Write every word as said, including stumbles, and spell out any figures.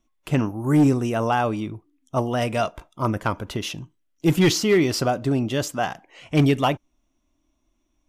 can really allow you a leg up on the competition. If you're serious about doing just that, and you'd like